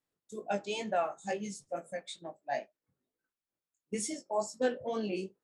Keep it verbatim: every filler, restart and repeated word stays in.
to attain the highest perfection of life. This is possible only